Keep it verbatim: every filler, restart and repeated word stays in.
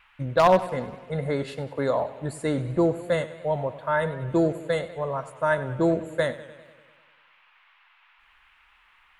Dolphin in Haitian Creole. You say dauphin one more time, dauphin one last time, dauphin.